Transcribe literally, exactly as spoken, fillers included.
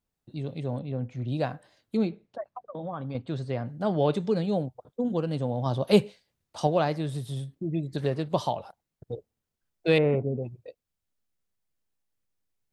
一种一种一种距离感。因为在他们的文化里面就是这样，那我就不能用中国的那种文化说，哎，跑过来就是就是就就对不对？这不好了。对，对对对对。